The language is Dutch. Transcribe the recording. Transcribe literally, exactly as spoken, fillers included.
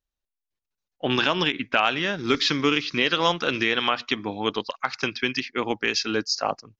Onder andere Italië, Luxemburg, Nederland en Denemarken behoren tot de achtentwintig Europese lidstaten.